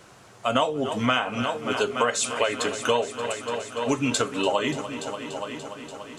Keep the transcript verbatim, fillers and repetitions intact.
An old man with a breastplate of gold wouldn't have lied.